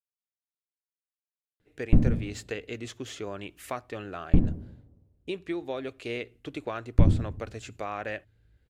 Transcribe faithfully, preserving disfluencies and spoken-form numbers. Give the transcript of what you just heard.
per interviste e discussioni fatte online. In più voglio che tutti quanti possano partecipare